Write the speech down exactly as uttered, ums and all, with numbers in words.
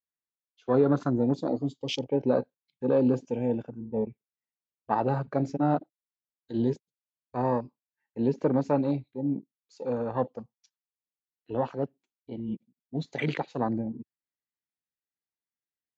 شوية مثلًا زي موسم ألفين وستاشر كده تلاقي تلاقي الليستر هي اللي خدت الدوري، بعدها بكام سنة الليس آه، الليستر مثلًا إيه تقوم ص آآ هابطة، اللي هو حاجات يعني مستحيل تحصل عندنا.